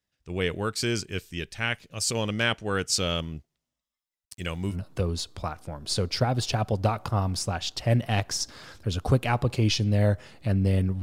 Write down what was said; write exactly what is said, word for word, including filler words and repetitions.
The way it works is if the attack, so on a map where it's, um, you know, move those platforms. So travis chappell dot com slash ten X. There's a quick application there, and then